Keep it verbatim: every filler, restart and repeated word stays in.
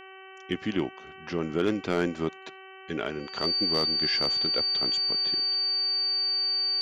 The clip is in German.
Epilog: John Valentine wird in einen Krankenwagen geschafft und abtransportiert.